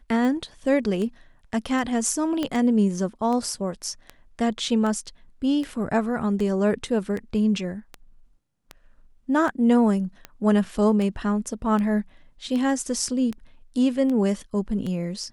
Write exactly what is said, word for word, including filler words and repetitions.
And thirdly, a cat has so many enemies of all sorts that she must be forever on the alert to avert danger. Not knowing when a foe may pounce upon her, she has to sleep even with open ears.